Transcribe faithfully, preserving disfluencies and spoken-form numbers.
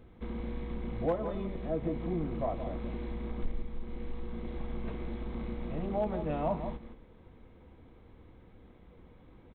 Boiling as a cooling process. Any moment now.